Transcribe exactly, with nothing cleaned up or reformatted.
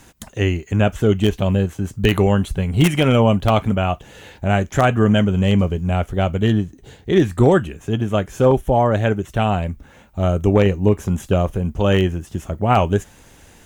a an episode just on this this big orange thing. He's gonna know what I'm talking about, and I tried to remember the name of it and now I forgot. But it is it is gorgeous. It is like so far ahead of its time, uh, the way it looks and stuff and plays. It's just like, wow, this